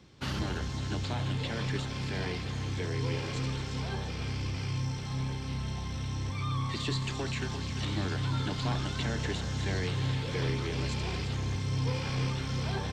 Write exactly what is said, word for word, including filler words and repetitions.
Murder. No Platinum characters very, very realistic. It's just torture and murder. No Platinum characters very, very realistic.